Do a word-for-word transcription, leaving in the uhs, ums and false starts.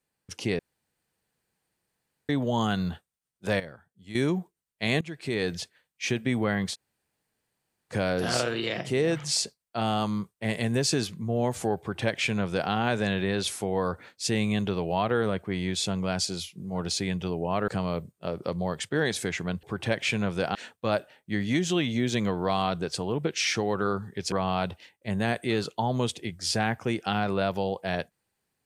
kids. Everyone there, you and your kids should be wearing, because oh, yeah. kids, um, and, and this is more for protection of the eye than it is for seeing into the water. Like we use sunglasses more to see into the water, become a, a, a more experienced fisherman, protection of the eye. But you're usually using a rod that's a little bit shorter. It's a rod, and that is almost exactly eye level at